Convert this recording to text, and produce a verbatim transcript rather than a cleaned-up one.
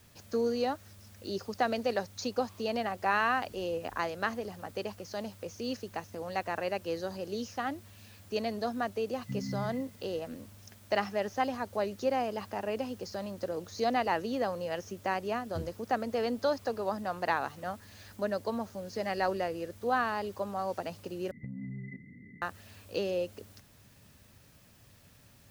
estudio. Y justamente los chicos tienen acá, eh, además de las materias que son específicas según la carrera que ellos elijan, tienen dos materias que son eh, transversales a cualquiera de las carreras y que son introducción a la vida universitaria, donde justamente ven todo esto que vos nombrabas, ¿no? Bueno, cómo funciona el aula virtual, cómo hago para escribir... Eh,